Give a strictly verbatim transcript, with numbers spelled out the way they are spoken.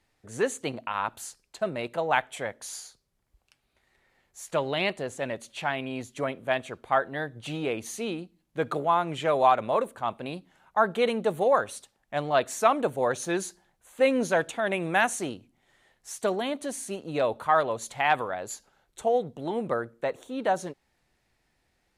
existing ops to make electrics. Stellantis and its Chinese joint venture partner G A C, the Guangzhou Automotive Company, are getting divorced, and like some divorces, things are turning messy. Stellantis C E O Carlos Tavares told Bloomberg that he doesn't